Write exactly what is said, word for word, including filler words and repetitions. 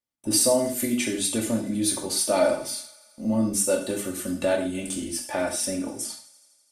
The song features different musical styles, ones that differ from Daddy Yankee's past singles.